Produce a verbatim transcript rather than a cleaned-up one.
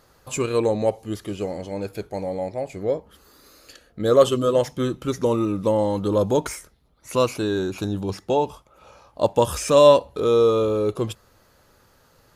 naturel en moi puisque j'en j'en ai fait pendant longtemps, tu vois. Mais là, je mélange plus, plus dans, le- dans de la boxe. Ça, c'est c'est niveau sport. À part ça, euh, comme